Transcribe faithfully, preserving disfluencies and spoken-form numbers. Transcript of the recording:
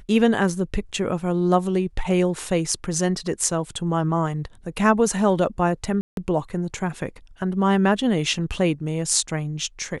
Even as the picture of her lovely, pale face presented itself to my mind, the cab was held up by a temporary block in the traffic, and my imagination played me a strange trick.